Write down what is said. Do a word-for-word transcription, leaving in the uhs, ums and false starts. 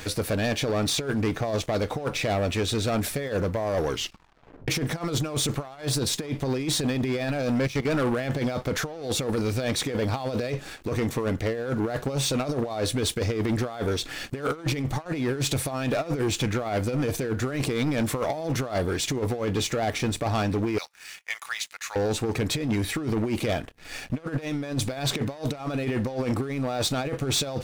as the financial uncertainty caused by the court challenges is unfair to borrowers. It should come as no surprise that state police in Indiana and Michigan are ramping up patrols over the Thanksgiving holiday, looking for impaired, reckless, and otherwise misbehaving drivers. They're urging partiers to find others to drive them if they're drinking, and for all drivers to avoid distractions behind the wheel. Increased patrols will continue through the weekend. Notre Dame men's basketball dominated Bowling Green last night at Purcell